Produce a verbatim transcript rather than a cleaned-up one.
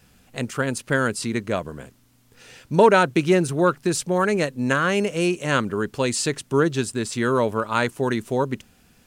and transparency to government. MoDOT begins work this morning at nine a.m. to replace six bridges this year over I forty-four between